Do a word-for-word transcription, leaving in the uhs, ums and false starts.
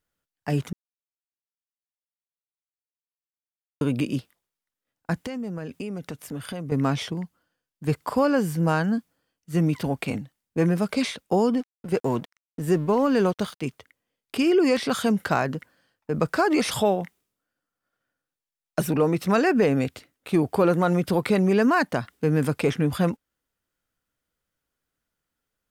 היית רגעי. אתם ממלאים את עצמכם במשהו, וכל הזמן זה מתרוקן, ומבקש עוד ועוד. זה בור ללא תחתית. כאילו יש לכם קד, ובקד יש חור. אז הוא לא מתמלא באמת, כי הוא כל הזמן מתרוקן מלמטה, ומבקש ממכם